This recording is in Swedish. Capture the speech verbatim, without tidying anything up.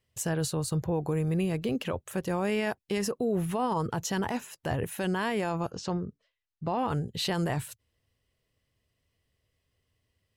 så är det så som pågår i min egen kropp. För att jag är, jag är så ovan att känna efter. För när jag som barn kände efter